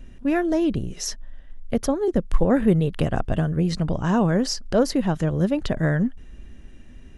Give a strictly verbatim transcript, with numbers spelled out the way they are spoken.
We are ladies. It's only the poor who need get up at unreasonable hours, those who have their living to earn.